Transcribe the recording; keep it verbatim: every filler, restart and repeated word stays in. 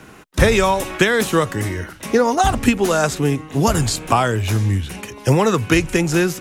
Hey, y'all, Darius Rucker here. You know, a lot of people ask me, what inspires your music? And one of the big things is,